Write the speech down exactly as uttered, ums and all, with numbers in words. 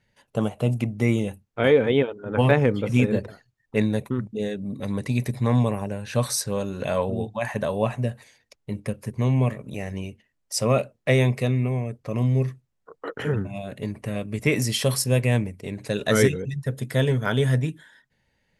انت محتاج جدية، ايوه ايوه انا ضباط فاهم بس شديدة، انت. انك مم. اما تيجي تتنمر على شخص ولا او مم. واحد او واحدة، انت بتتنمر يعني، سواء ايا كان نوع التنمر، آه، انت بتأذي الشخص ده جامد. انت الأذية ايوه اللي انت بتتكلم عليها دي